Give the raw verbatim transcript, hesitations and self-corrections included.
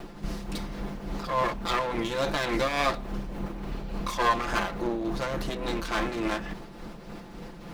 ก็เอาอย่างนี้แล้วกันก็คอมาหากูสักอาทิตย์หนึ่งครั้งหนึ่งนะ